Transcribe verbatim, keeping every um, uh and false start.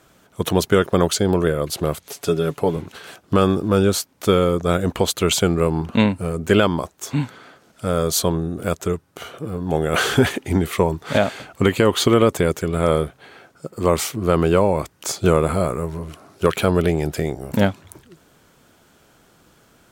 Och Thomas Björkman är också involverad, som jag haft tidigare i podden. Men, men just uh, det här imposter syndrom-dilemmat mm. uh, som äter upp uh, många inifrån. Ja. Och det kan jag också relatera till det här, varför, vem är jag att göra det här? Och jag kan väl ingenting. Ja.